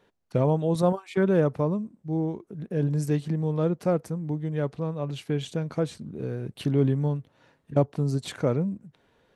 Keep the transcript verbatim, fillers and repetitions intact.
Tamam, o zaman şöyle yapalım. Bu elinizdeki limonları tartın. Bugün yapılan alışverişten kaç e, kilo limon yaptığınızı çıkarın.